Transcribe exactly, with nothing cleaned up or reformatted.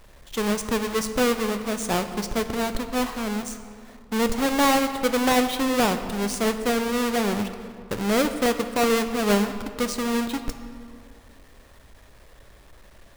She must have a disposal of herself was taken out of her hands, and that her marriage with the man she loved was so firmly arranged that no further folly of her own could disarrange it.